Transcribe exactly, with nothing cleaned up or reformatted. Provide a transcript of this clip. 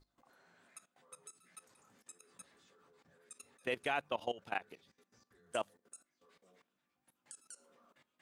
They've got the whole package. The